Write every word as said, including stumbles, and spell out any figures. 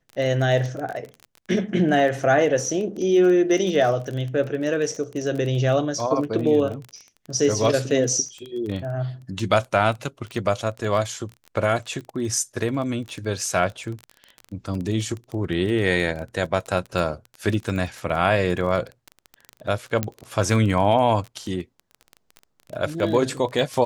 é, na air fryer, na air fryer, assim, e o berinjela também. Foi a primeira vez que eu fiz a berinjela, mas ficou Ó, muito boa. berinjela. Não sei Eu se você já gosto muito fez. de, Ah, de batata, porque batata eu acho prático e extremamente versátil. Então, desde o purê eh, até a batata frita na air fryer, eu a- ela fica bo- fazer um nhoque, ela fica boa de hum. qualquer forma.